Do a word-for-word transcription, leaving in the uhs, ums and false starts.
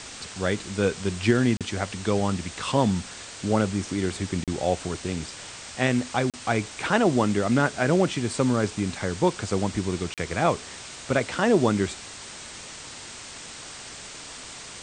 right? The the journey that you have to go on to become one of these leaders who can do all four things. And I I kind of wonder, I'm not, I don't want you to summarize the entire book because I want people to go check it out, but I kind of wonder,